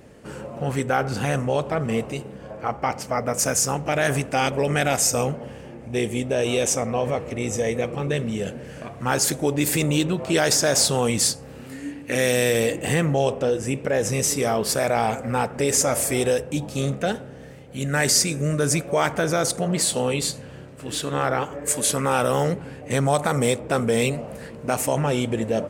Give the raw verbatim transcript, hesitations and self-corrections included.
convidados remotamente a participar da sessão para evitar aglomeração devido aí a essa nova crise aí da pandemia. Mas ficou definido que as sessões é, remotas e presencial será na terça-feira e quinta, e nas segundas e quartas as comissões funcionarão, funcionarão remotamente também, da forma híbrida.